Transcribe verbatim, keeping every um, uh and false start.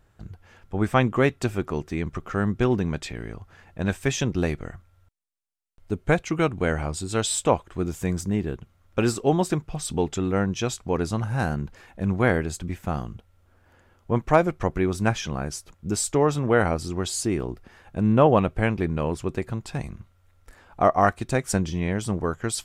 but we find great difficulty in procuring building material and efficient labor. The Petrograd warehouses are stocked with the things needed, but it is almost impossible to learn just what is on hand and where it is to be found. When private property was nationalized, the stores and warehouses were sealed, and no one apparently knows what they contain. Our architects, engineers, and workers